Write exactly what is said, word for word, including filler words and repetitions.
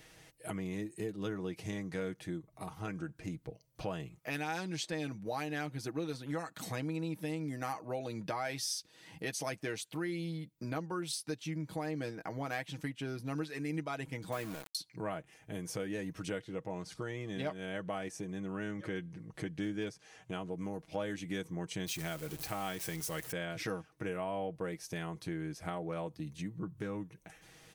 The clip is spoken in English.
I mean, it, it literally can go to a hundred people playing. And I understand why now, because it really doesn't, you aren't claiming anything. You're not rolling dice. It's like there's three numbers that you can claim and one action for each of those numbers, and anybody can claim those. Right. And so, yeah, you project it up on the screen, and yep. everybody sitting in the room yep. could could do this. Now, the more players you get, the more chance you have at a tie, things like that. Sure. But it all breaks down to is how well did you build